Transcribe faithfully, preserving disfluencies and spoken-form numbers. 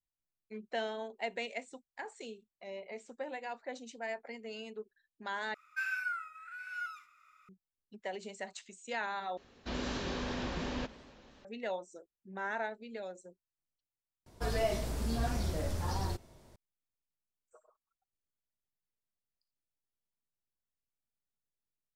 Então, é bem, é su- assim, é, é super legal porque a gente vai aprendendo mais inteligência artificial, maravilhosa, maravilhosa.